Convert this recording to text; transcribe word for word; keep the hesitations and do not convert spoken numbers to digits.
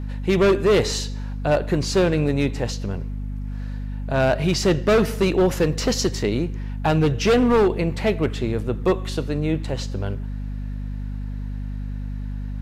He wrote this uh, concerning the New Testament. Uh, he said, both the authenticity and the general integrity of the books of the New Testament